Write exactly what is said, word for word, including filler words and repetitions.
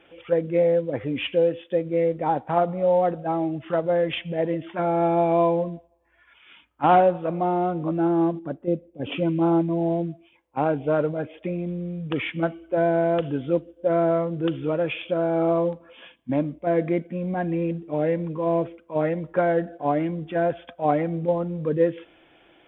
Frege Vahishtastage Gathamyordam Fravesh Berisound Azamaguna Patit Pashyamano Azarvastin Dushmatta Duzukta Duzvarashtav Mempagiti Manid Oim Goft Oim Kurd Oim Just Oim Bon Buddhist